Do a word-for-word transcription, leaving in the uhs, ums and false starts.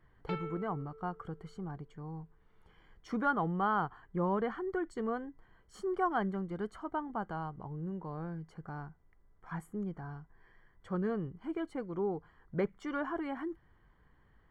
대부분의 엄마가 그렇듯이 말이죠. 주변 엄마 열에 한둘쯤은 신경안정제를 처방받아 먹는 걸 제가 봤습니다. 저는 해결책으로 맥주를 하루에 한